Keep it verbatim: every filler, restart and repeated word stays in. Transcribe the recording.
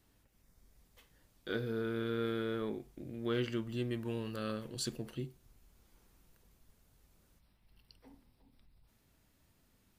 Euh... Ouais, je l'ai oublié, mais bon, on a... on s'est compris.